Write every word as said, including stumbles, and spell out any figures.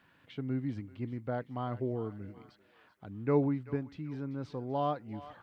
action movies and give me back my horror movies. I know we've been teasing this a lot. You've